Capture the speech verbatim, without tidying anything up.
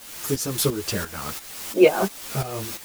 Like some sort of terror dog. Yeah. Um,